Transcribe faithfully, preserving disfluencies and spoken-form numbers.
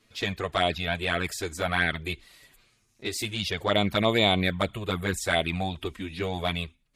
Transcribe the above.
centropagina di Alex Zanardi, e si dice quarantanove anni ha battuto avversari molto più giovani.